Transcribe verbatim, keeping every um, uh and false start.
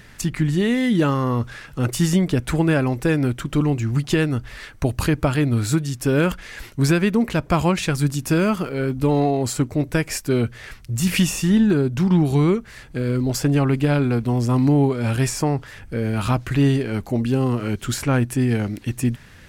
particulier. Il y a un, un teasing qui a tourné à l'antenne tout au long du week-end pour préparer nos auditeurs. Vous avez donc la parole, chers auditeurs, euh, dans ce contexte difficile, douloureux. Euh, Monseigneur Le Gall, dans un mot récent, euh, rappelait euh, combien euh, tout cela était, euh, était